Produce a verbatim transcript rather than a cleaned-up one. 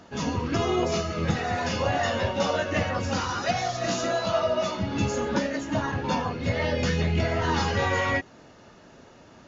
Tu luz me vuelve todo entero, sabes que yo supe estar con él y te quedaré.